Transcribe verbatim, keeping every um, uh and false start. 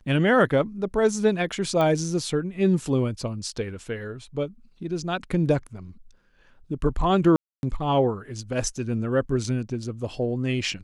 In America, the president exercises a certain influence on state affairs, but he does not conduct them. The preponderant power is vested in the representatives of the whole nation.